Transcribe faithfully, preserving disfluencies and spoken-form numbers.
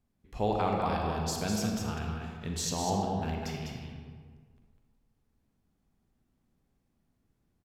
Pull out a Bible and spend some time in Psalm nineteen.